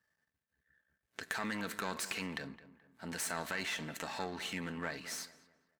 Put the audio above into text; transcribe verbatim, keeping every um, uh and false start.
The coming of God's kingdom and the salvation of the whole human race